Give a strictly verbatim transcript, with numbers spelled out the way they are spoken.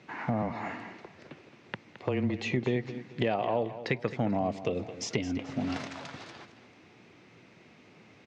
Oh. Probably gonna be too big. Yeah, I'll take the phone off the stand for now.